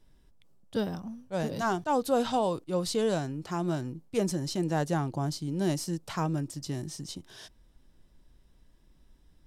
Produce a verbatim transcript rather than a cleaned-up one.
对啊，对，对，那到最后有些人他们变成现在这样的关系，那也是他们之间的事情。